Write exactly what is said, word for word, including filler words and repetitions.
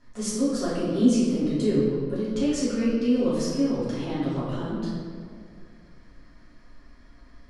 This looks like an easy thing to do, but it takes a great deal of skill to handle a punt.